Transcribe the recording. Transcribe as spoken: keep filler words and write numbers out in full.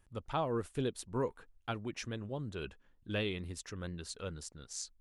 The power of Philip's brook, at which men wondered, lay in his tremendous earnestness.